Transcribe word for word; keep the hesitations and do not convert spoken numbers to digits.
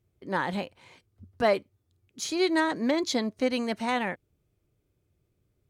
not, but she did not mention fitting the pattern.